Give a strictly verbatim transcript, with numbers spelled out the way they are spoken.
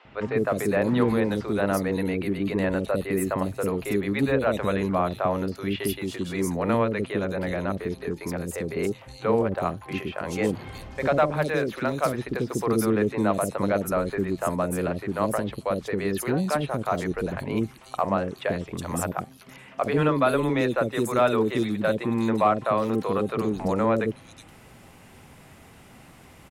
ඔබට අපි දැන් යොමු වෙන සූදානම් වෙන්නේ මේ ගෙවිගෙන යන සතියේදී සමස්ත ලෝකයේ විවිධ රටවලින් වාර්තා වන සුවිශේෂී සිදුවීම් මොනවද කියලා දැනගන්න අපේ සිංහල සේවයේ ලෝවටා විශේෂාංගයෙන්. මේ කතාබහට ශ්‍රී ලංකාවේ සිට සුපුරුදු ලෙසින් අපත් සමග අද දවසේදී සම්බන්ධ වෙලා සිටිනවා ප්‍රංශ පුවත් සේවයේ ශ්‍රී ලංකා ශාඛාවේ ප්‍රධානී අමල් ජයසිංහ මහතා. අපි එහෙනම් බලමු මේ සතිය පුරා ලෝකයේ විවිධ අතින් වාර්තා වන තොරතුරු මොනවද